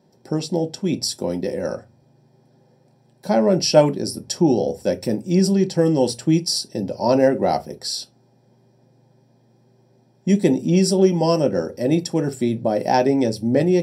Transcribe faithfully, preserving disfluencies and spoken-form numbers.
Personal tweets going to error. Chiron Shout is the tool that can easily turn those tweets into on-air graphics. You can easily monitor any Twitter feed by adding as many